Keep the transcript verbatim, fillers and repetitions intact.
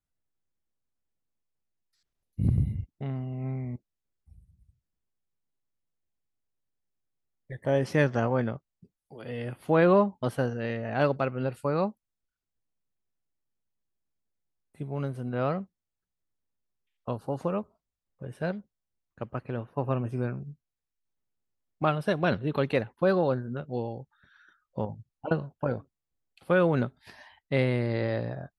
Mm, está desierta, bueno. Eh, fuego, o sea, eh, algo para prender fuego, tipo un encendedor o fósforo, puede ser. Capaz que los fósforos me sirven. Bueno, no sé, bueno, sí, cualquiera. Fuego o, encendedor o, o algo, fuego. Fuego uno.